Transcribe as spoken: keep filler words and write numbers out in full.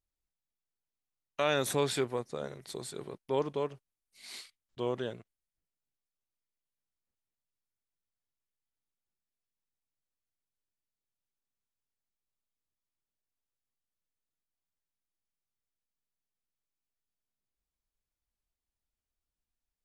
Aynen sosyopat, aynen sosyopat. Doğru doğru. Doğru yani.